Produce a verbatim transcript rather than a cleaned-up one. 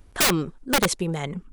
Come, let us be men.